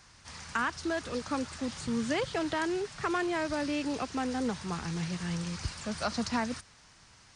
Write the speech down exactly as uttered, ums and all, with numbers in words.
atmet und kommt gut zu sich und dann kann man ja überlegen, ob man dann noch mal einmal hier reingeht. Das ist auch total witzig.